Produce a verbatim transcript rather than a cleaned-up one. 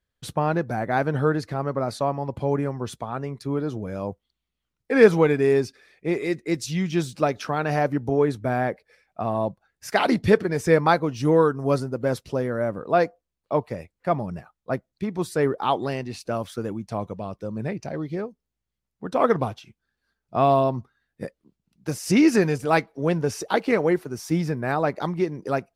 responded back. I haven't heard his comment, but I saw him on the podium responding to it as well. It is what it is. It, it, it's you just like trying to have your boys back. Uh, Scottie Pippen has said Michael Jordan wasn't the best player ever. Like, okay, come on now. Like, people say outlandish stuff so that we talk about them. And hey, Tyreek Hill, we're talking about you. Um, the season is like when the, I can't wait for the season now. Like, I'm getting like,